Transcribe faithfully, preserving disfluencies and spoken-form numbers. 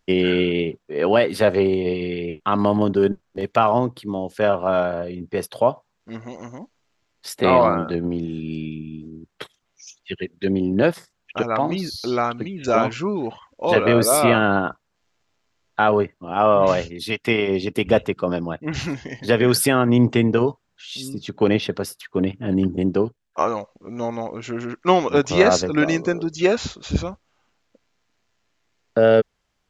Et, et ouais, j'avais à un moment donné mes parents qui m'ont offert euh, une P S trois. Mhm, mhm. C'était Ah en ouais. deux mille, je dirais deux mille neuf, je Ah, la mise, pense, la truc du mise à genre. jour. Oh J'avais là aussi là. un. Ah oui, ah ouais, ouais, j'étais, j'étais gâté quand même, ouais. J'avais aussi un Nintendo, si tu connais, je sais pas si tu connais, un Nintendo. Ah non, non, non, je, je- non, euh, Donc euh, D S, avec. le euh, Nintendo D S, c'est ça?